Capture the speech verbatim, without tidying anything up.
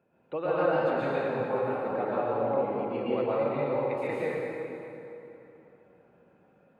Todas las canciones compuestas por Ricardo Mollo y Diego Arnedo, excepto